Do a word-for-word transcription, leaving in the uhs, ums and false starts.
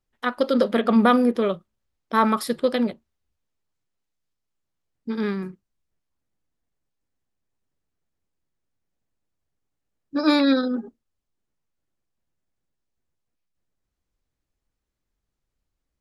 Takut untuk berkembang gitu loh. Paham maksudku kan nggak? Mm-mm. Mm-mm.